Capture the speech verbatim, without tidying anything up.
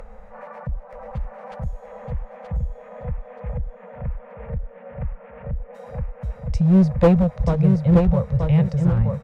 To use Babel plugins import with Ant Design.